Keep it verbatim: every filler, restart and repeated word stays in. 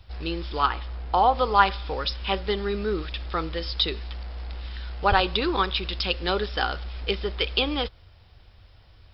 means life. All the life force has been removed from this tooth. What I do want you to take notice of is that the, in this